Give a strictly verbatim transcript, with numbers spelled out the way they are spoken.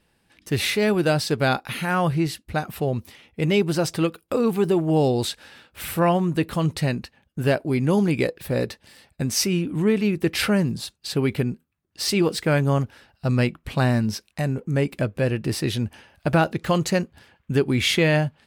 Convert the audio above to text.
to share with us about how his platform enables us to look over the walls from the content that we normally get fed and see really the trends so we can see what's going on and make plans and make a better decision about the content that we share